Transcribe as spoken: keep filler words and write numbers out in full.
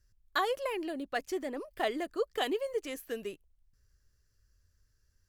ఐర్లాండ్లోని పచ్చదనం కళ్లకు కనువిందు చేస్తుంది.